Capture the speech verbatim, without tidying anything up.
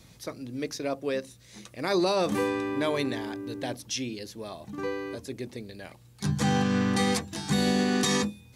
something to mix it up with. And I love knowing that, that that's G as well. That's a good thing to know.